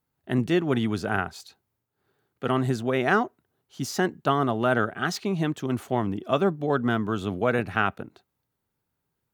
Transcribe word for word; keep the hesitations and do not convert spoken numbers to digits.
and did what he was asked. But on his way out, he sent Don a letter asking him to inform the other board members of what had happened.